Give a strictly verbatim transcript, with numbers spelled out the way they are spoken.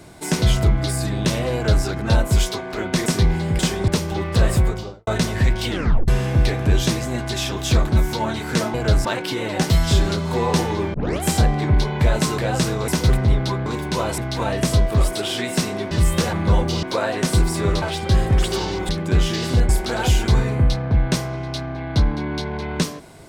Чтобы сильнее разогнаться, чтоб пробиться, хочу не доплутать в подводных океанах. Когда жизнь это щелчок на фоне хрома размаке, широко улыбаться и показывать спорт, не быть пальцем, просто жить и не быть стем, но париться все равно, что лучше, когда жизнь спрашивает.